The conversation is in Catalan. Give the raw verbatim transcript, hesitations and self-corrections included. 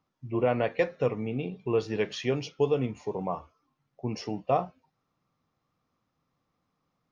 Durant aquest termini les direccions poden informar, consultar